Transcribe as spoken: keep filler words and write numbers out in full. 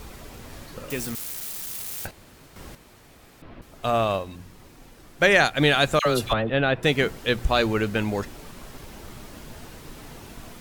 So. Gives him. Um, but yeah, I mean, I thought it was fine, and I think it, it probably would have been more